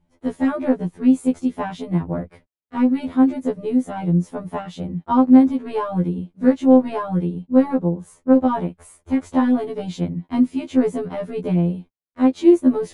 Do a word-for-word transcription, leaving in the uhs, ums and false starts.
the founder of the three sixty Fashion Network. I read hundreds of news items from fashion, augmented reality, virtual reality, wearables, robotics, textile innovation, and futurism every day. I choose the most